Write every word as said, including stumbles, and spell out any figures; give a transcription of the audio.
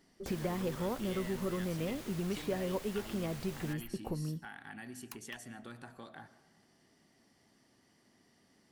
Ndaheho na rũhuho rũnene, ithimi cia heho igĩkinya degrees ikũmi.